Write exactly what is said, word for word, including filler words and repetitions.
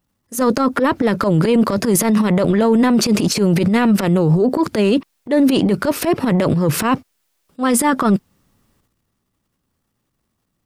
Giàu To Club là cổng game có thời gian hoạt động lâu năm trên thị trường Việt Nam và nổ hũ quốc tế, đơn vị được cấp phép hoạt động hợp pháp. Ngoài ra còn